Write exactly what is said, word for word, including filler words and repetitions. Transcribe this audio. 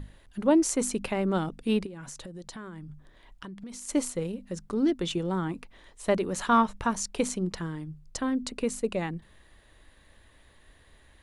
And when Sissy came up, Edie asked her the time, and Miss Sissy, as glib as you like, said it was half past kissing time, time to kiss again.